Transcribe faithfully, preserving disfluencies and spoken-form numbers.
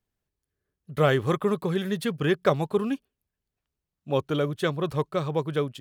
Driver କ'ଣ କହିଲେଣି ଯେ ବ୍ରେକ୍ କାମ କରୁନି । ମତେ ଲାଗୁଚି ଆମର ଧକ୍କା ହବାକୁ ଯାଉଚି ।